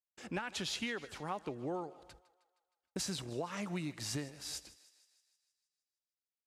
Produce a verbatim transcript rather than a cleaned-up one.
not just here, but throughout the world. This is why we exist.